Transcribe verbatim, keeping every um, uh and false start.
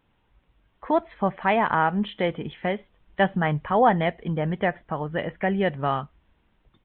Kurz vor Feierabend stellte ich fest, dass mein Powernap in der Mittagspause eskaliert war.